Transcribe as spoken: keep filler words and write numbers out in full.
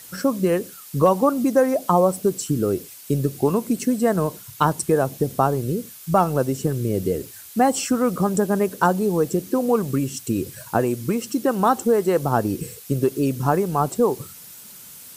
দর্শকদের গগন বিদারী আওয়াজ তো ছিলই, কিন্তু কোনো কিছুই যেন আটকে রাখতে পারেনি বাংলাদেশের মেয়েদের। ম্যাচ শুরুর ঘণ্টাখানেক আগে হয়েছে তুমুল বৃষ্টি, আর এই বৃষ্টিতে মাঠ হয়ে যায় ভারী, কিন্তু এই ভারী মাঠেও